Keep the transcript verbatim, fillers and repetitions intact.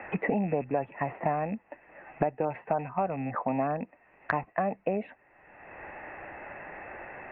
که تو این وبلاگ هستن و داستانها رو میخونن، قطعا عشق